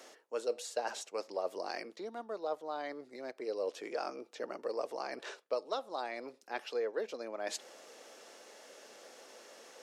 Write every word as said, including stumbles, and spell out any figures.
was obsessed with Loveline. Do you remember Loveline? You might be a little too young to remember Loveline. But Loveline, actually, originally when I